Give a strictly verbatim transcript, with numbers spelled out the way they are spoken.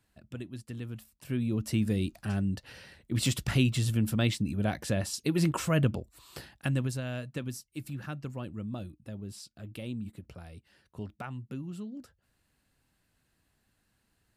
but it was delivered through your T V, and it was just pages of information that you would access. It was incredible. And there was a there was if you had the right remote, there was a game you could play called Bamboozled.